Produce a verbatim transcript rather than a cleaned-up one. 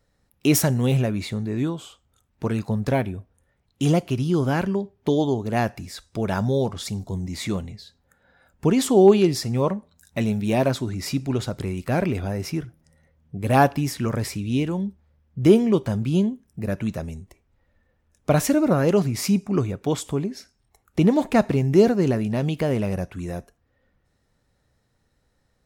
Esa no es la visión de Dios. Por el contrario, Él ha querido darlo todo gratis, por amor, sin condiciones. Por eso hoy el Señor, al enviar a sus discípulos a predicar, les va a decir: gratis lo recibieron, denlo también gratuitamente. Para ser verdaderos discípulos y apóstoles, tenemos que aprender de la dinámica de la gratuidad.